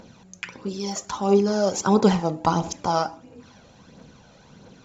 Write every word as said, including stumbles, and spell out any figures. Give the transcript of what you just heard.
Oh yes, toilets. I want to have a bathtub.